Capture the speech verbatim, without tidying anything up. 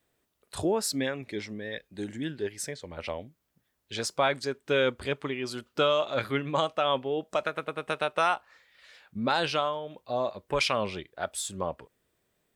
Trois semaines que je mets de l'huile de ricin sur ma jambe. J'espère que vous êtes euh, prêts pour les résultats. Roulement de tambour. Patatatatata. Ma jambe a pas changé. Absolument pas.